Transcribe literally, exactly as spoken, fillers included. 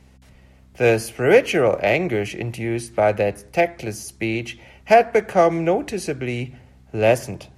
The spiritual anguish induced by that tactless speech had become noticeably lessened.